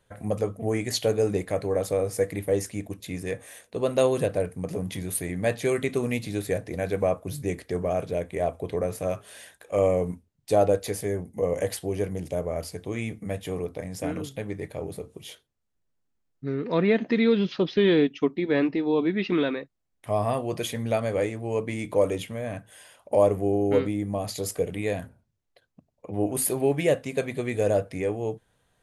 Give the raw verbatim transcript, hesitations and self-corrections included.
मतलब वो एक स्ट्रगल देखा, थोड़ा सा सेक्रीफाइस की कुछ चीज़ें, तो बंदा हो जाता है मतलब उन चीज़ों से ही। मैच्योरिटी तो उन्हीं चीज़ों से आती है ना, जब आप कुछ देखते हो बाहर जाके, आपको थोड़ा सा अ, ज़्यादा अच्छे से एक्सपोजर मिलता है बाहर से, तो ही मैच्योर होता है इंसान। हम्म। उसने भी देखा वो सब कुछ। हम्म। और यार तेरी वो जो सबसे छोटी बहन थी वो अभी भी शिमला में है? हाँ हाँ, वो तो शिमला में भाई, वो अभी कॉलेज में है, और वो हम्म। अभी मास्टर्स कर रही है। वो उस वो भी आती है, कभी कभी घर आती है वो।